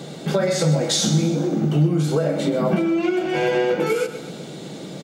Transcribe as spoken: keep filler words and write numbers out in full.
play some like sweet blues licks, you know.